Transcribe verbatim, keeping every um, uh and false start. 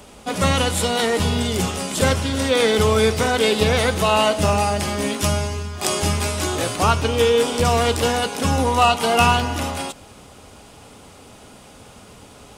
برسری چتیروی پریه باتانی پاتریوت تو واتران